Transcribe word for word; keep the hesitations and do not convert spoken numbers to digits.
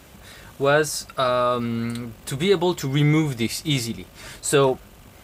was um, to be able to remove this easily. So